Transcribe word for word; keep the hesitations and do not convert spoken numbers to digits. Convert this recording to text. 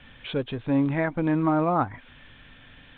such a thing happen in my life.